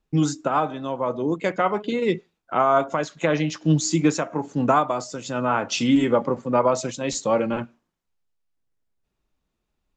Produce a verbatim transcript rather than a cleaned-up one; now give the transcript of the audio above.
inusitado, inovador, que acaba que uh, faz com que a gente consiga se aprofundar bastante na narrativa, aprofundar bastante na história, né?